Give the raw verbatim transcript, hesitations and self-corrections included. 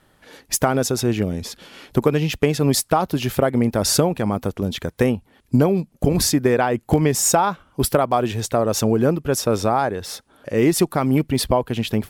está nessas regiões. Então, quando a gente pensa no status de fragmentação que a Mata Atlântica tem, não considerar e começar os trabalhos de restauração olhando para essas áreas, é esse o caminho principal que a gente tem que